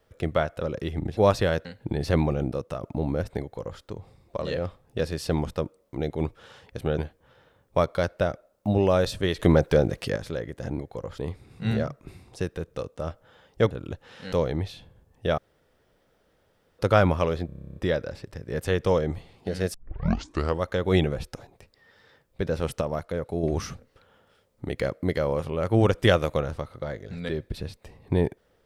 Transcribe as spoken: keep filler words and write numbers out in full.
päättävälle ihmiselle. Kun asia, et, mm. niin semmoinen tota, mun mielestä niin kuin korostuu paljon. Yeah. Ja siis semmoista, niin kuin, jos mä, vaikka että mulla olisi viisikymmentä työntekijää, se leikitään niin koros, niin. Mm. Ja sitten tota, joku mm. toimisi. Ja totta kai mä haluaisin tietää sitten heti, että se ei toimi. Mm. Ja sitten vaikka joku investointi. Pitäisi ostaa vaikka joku uusi, mikä, mikä voisi olla, joku uudet tietokoneet vaikka kaikille niin. Tyyppisesti. Niin